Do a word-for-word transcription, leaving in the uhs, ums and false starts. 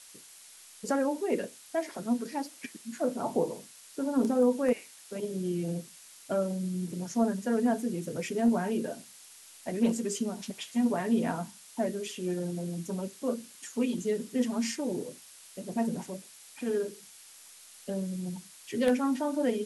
交流会的，但是好像不太算是社团活动，就是那种交流会，所以嗯，怎么说呢？交流一下自己怎么时间管理的，哎，有点记不清了，什么时间管理啊，还有就是怎么做处理一些日常事务，哎，我该怎么说？是嗯，直接商商科的一